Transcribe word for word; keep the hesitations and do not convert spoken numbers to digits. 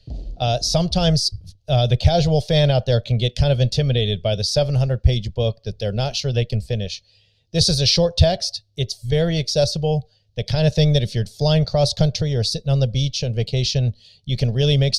Uh, sometimes uh, the casual fan out there can get kind of intimidated by the seven hundred page book that they're not sure they can finish. This is a short text. It's very accessible. The kind of thing that if you're flying cross country or sitting on the beach on vacation, you can really make